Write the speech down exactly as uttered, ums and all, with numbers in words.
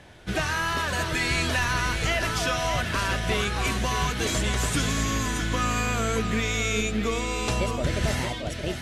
Darating na eleksyon, ating iboto si Super Gringo.